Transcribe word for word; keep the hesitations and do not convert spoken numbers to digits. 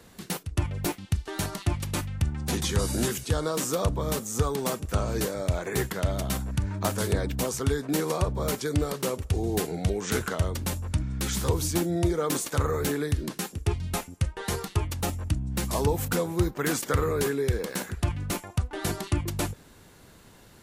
Течет нефтя на запад золотая река. Отонять последний лапоть надо у мужика, что всем миром строили, а ловко вы пристроили.